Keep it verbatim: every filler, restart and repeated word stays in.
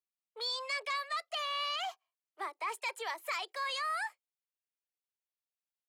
みんな頑張って。私たちは最高よ。